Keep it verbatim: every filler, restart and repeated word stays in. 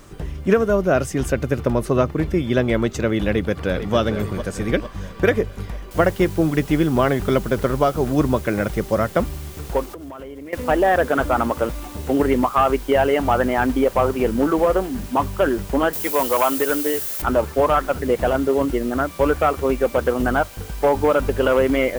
இருபதாவது அரசியல் சட்டத்திருத்த மசோதா குறித்து இலங்கை அமைச்சரவையில் நடைபெற்ற விவாதங்கள் குறித்த செய்திகள். பிறகு வடக்கே பூங்குடி தீவில் மாணவி கொல்லப்பட்ட தொடர்பாக ஊர் மக்கள் நடத்திய போராட்டம். கொட்டும் மலையிலுமே பல்லாயிரக்கணக்கான மக்கள் புங்குருதி மகா வித்தியாலயம் அதனை அண்டிய பகுதிகள் முழுவதும் மக்கள் புணர்ச்சி பொங்க வந்திருந்து அந்த போராட்டத்திலே கலந்து கொண்டிருந்தனர். போலீசால் குவிக்கப்பட்டிருந்தனர். போக்குவரத்து கிளவையுமே